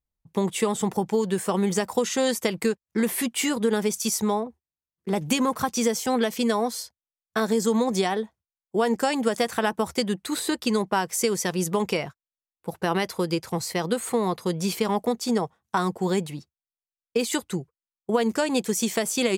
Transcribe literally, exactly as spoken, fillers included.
ponctuant son propos de formules accrocheuses telles que le futur de l'investissement, la démocratisation de la finance, un réseau mondial. OneCoin doit être à la portée de tous ceux qui n'ont pas accès aux services bancaires, pour permettre des transferts de fonds entre différents continents à un coût réduit. Et surtout, OneCoin est aussi facile à